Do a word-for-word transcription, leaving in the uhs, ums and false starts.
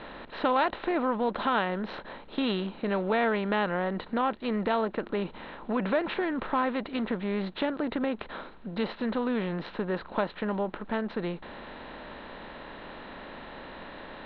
So at favourable times, he, in a wary manner, and not indelicately, would venture in private interviews gently to make distant allusions to this questionable propensity.